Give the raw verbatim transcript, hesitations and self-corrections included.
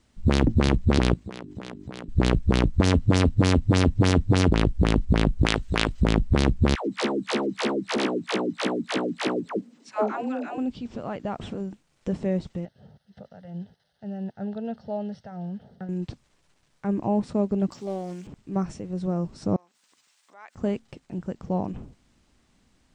So I'm gonna I'm gonna keep it like that for the first bit. Put that in, and then I'm gonna clone this down, and I'm also gonna clone Massive as well. So right click and click clone.